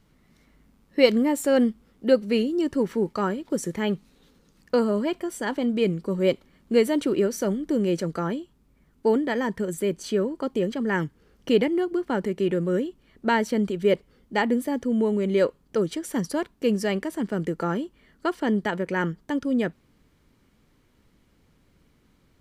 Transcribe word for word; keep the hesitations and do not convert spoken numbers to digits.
Huyện Nga Sơn được ví như thủ phủ cói của xứ Thanh. Ở hầu hết các xã ven biển của huyện, người dân chủ yếu sống từ nghề trồng cói. Vốn đã là thợ dệt chiếu có tiếng trong làng, khi đất nước bước vào thời kỳ đổi mới, bà Trần Thị Việt đã đứng ra thu mua nguyên liệu, tổ chức sản xuất, kinh doanh các sản phẩm từ cói, góp phần tạo việc làm, tăng thu nhập